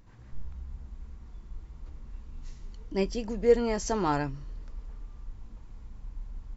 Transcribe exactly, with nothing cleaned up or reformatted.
найти губерния самара